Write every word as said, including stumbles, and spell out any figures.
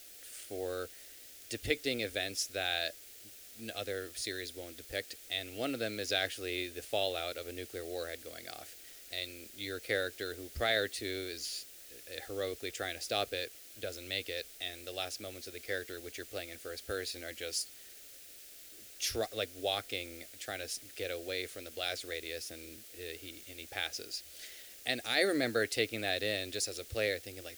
for depicting events that other series won't depict, and one of them is actually the fallout of a nuclear warhead going off. And your character, who prior to is heroically trying to stop it, doesn't make it, and the last moments of the character, which you're playing in first person, are just try, like walking, trying to get away from the blast radius, and uh, he and he passes. And I remember taking that in just as a player, thinking like,